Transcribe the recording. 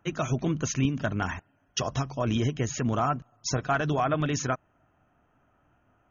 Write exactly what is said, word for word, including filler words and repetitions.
का हुक्म तस्लीम करना है। चौथा कौल यह है कि इससे मुराद सरकार दो आलम अलैहिस्सलाम